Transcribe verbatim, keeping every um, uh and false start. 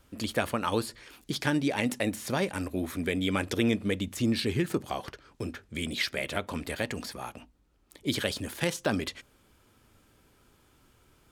endlich davon aus, ich kann die eins eins zwei anrufen, wenn jemand dringend medizinische Hilfe braucht, und wenig später kommt der Rettungswagen. Ich rechne fest damit,